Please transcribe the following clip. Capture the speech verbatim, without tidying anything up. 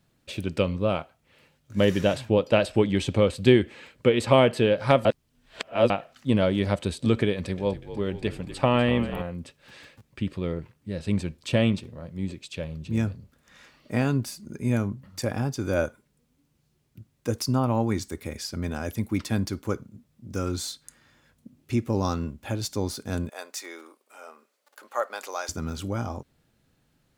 I should have done that. Maybe that's what that's what you're supposed to do. But it's hard to have that, as, you know, you have to look at it and think, well, we're at a different time and people are, yeah, things are changing, right? Music's changing. Yeah. And, you know, to add to that, that's not always the case. I mean, I think we tend to put those people on pedestals and, and to um, compartmentalize them as well.